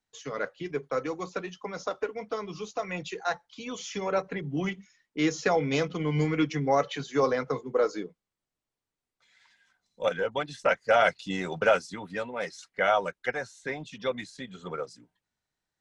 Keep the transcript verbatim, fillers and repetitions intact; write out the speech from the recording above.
senhor aqui, deputado, e eu gostaria de começar perguntando justamente a que o senhor atribui esse aumento no número de mortes violentas no Brasil. Olha, é bom destacar que o Brasil vinha numa escala crescente de homicídios no Brasil.